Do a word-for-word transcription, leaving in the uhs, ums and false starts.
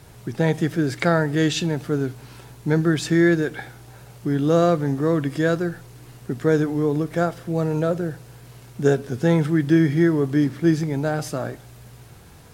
We thank thee for this congregation and for the members here that we love and grow together. We pray that we'll look out for one another, that the things we do here will be pleasing in thy sight.